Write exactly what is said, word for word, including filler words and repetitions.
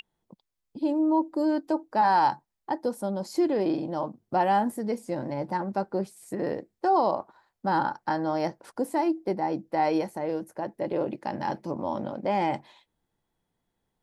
品目とか、あとその種類のバランスですよね。タンパク質と、まあ、あのや副菜って大体野菜を使った料理かなと思うので、